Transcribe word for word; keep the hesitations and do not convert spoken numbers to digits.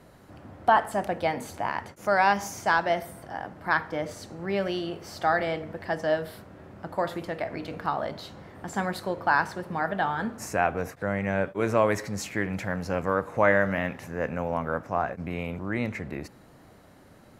butts up against that. For us, Sabbath uh, practice really started because of a course we took at Regent College, a summer school class with Marva Dawn. Sabbath growing up was always construed in terms of a requirement that no longer applied, being reintroduced.